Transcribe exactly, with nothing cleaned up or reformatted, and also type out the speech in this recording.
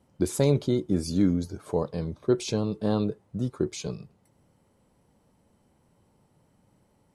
The same key is used for encryption and decryption.